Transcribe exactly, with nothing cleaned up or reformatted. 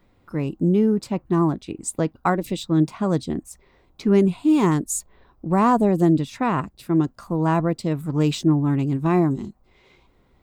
integrate new technologies like artificial intelligence to enhance rather than detract from a collaborative relational learning environment.